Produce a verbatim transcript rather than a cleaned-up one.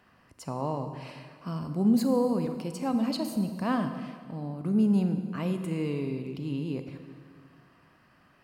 그쵸. 아, 몸소 이렇게 체험을 하셨으니까 어, 루미님 아이들이